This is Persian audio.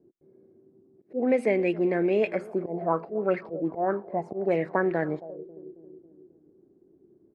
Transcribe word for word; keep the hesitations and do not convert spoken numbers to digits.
فیلم زندگینامهی استیون هاکینگ رو که دیدم تصمیم گرفتم دانشجو بشم.